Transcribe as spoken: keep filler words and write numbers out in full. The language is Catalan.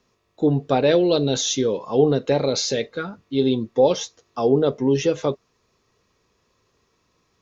Compareu la nació a una terra seca i l'impost a una pluja fecunda.